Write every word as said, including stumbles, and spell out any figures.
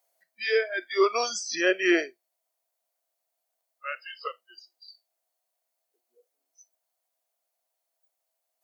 nineteen seventy-six.